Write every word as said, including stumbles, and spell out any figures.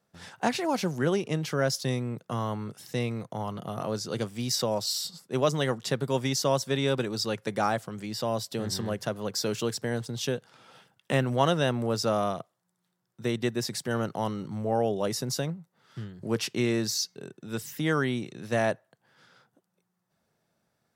I actually watched a really interesting um, thing on, uh, it was like a Vsauce. It wasn't like a typical Vsauce video, but it was like the guy from Vsauce doing mm-hmm. some like type of like social experiments and shit. And one of them was, uh, they did this experiment on moral licensing, mm. which is the theory that